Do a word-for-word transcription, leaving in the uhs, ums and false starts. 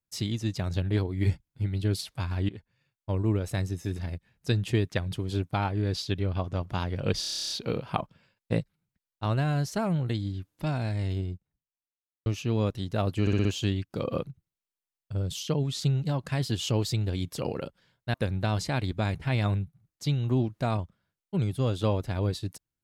期一直讲成六月，明明就是八月，我录了三十次才正确讲出是八月十六号到八月二十二号。Okay? 好，那上礼拜就是我提到就是一个呃收心要开始收心的一周了，那等到下礼拜太阳进入到处女座的时候才会是